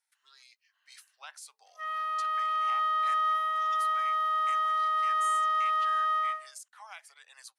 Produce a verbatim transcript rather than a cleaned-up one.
really be flexible to make it happen. And we feel this way, and when he gets injured in his car accident and his